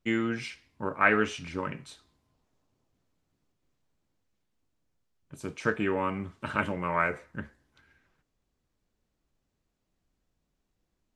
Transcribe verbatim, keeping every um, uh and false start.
Huge or Irish joint? It's a tricky one. I don't know either.